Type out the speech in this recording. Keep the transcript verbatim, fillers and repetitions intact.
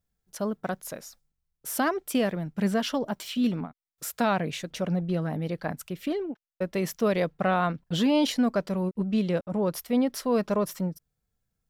целый процесс. Сам термин произошел от фильма. Старый еще черно-белый американский фильм. Это история про женщину, которую убили родственницу. Эта родственница